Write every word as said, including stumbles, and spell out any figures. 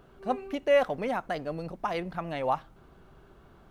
ถ้าพี่เต้เขาไม่อยากแต่งกับมึงเขาไปมึงทำไงวะ